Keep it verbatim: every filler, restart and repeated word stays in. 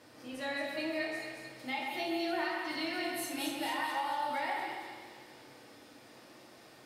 These are your fingers. Next thing you have to do is make that all red.